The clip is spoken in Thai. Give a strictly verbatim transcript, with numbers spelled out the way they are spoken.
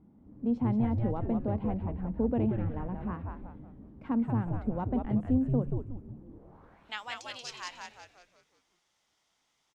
ดิฉันเนี่ยถือว่าเป็นตัวแทนของทางผู้บริหารแล้วล่ะค่ะคำสั่งถือว่าเป็นอันสิ้นสุดณวันที่ดิฉัน